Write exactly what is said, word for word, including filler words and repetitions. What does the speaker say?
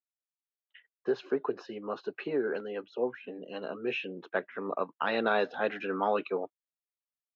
This frequency must appear in the absorption and emission spectrum of ionized hydrogen molecule.